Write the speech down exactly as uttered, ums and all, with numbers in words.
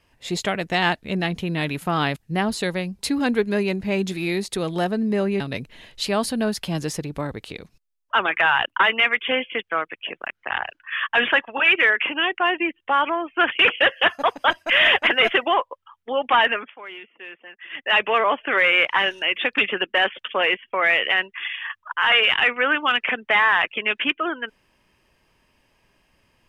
She started that in nineteen ninety-five, now serving two hundred million page views to eleven million. She also knows Kansas City barbecue. Oh, my God. I never tasted barbecue like that. I was like, waiter, can I buy these bottles? And they said, well, we'll buy them for you, Susan. And I bought all three, and they took me to the best place for it. And I, I really want to come back. You know, people in the